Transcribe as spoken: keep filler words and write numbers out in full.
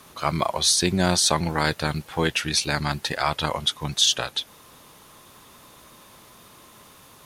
Programm aus Singer, Songwritern, Poetry Slammern, Theater und Kunst statt.